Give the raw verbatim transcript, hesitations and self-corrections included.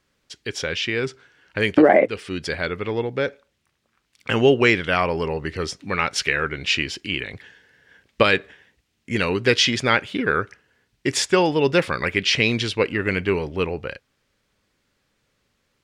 it says she is. I think the, right. the food's ahead of it a little bit. And we'll wait it out a little because we're not scared and she's eating. But, you know, that she's not here, it's still a little different. Like, it changes what you're going to do a little bit.